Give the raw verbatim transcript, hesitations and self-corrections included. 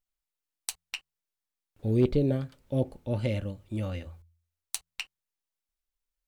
Owetena ok ohero nyoyo